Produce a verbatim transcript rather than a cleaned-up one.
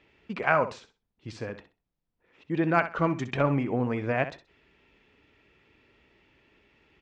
"Speak out," he said. "You did not come to tell me only that.